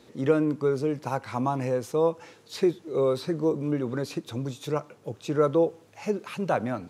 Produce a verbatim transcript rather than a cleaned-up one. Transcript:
이런 것을 다 감안해서 세, 어, 세금을 이번에 세, 정부 지출을 억지로라도 해, 한다면